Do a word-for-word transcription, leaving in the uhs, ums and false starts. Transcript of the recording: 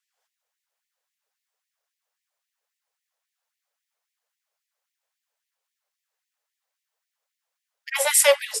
Mas é sempre